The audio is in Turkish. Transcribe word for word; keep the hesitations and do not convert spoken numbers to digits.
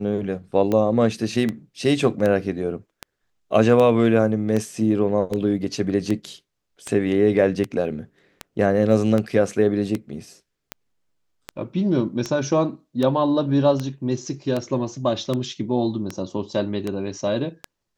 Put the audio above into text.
öyle. Vallahi ama işte şey şeyi çok merak ediyorum. Acaba böyle hani Messi, Ronaldo'yu geçebilecek seviyeye gelecekler mi? Yani en azından kıyaslayabilecek miyiz? Ya bilmiyorum. Mesela şu an Yamal'la birazcık Messi kıyaslaması başlamış gibi oldu mesela sosyal medyada vesaire.